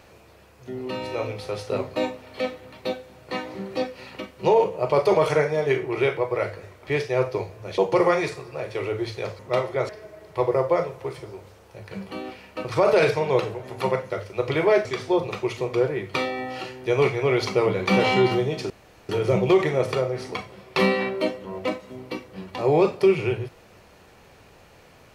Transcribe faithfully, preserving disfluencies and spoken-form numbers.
основным составом. Ну, а потом охраняли уже по бракам. Песня о том. Значит, ну, парванист, знаете, я уже объяснял. Афганский по барабану, по фигу. Вот хватались много, как-то наплевать, сложно, потому что он дарит. Где нужно, не нужно вставлять. Так что извините за, за много иностранных слов. А вот уже